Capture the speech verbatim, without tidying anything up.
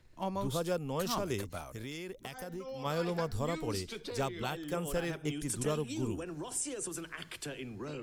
দুই হাজার নয় সালে রের একাধিক মায়োলোমা ধরা পড়ে, যা ব্লাড ক্যান্সারের একটি দুরারোগ্য রূপ।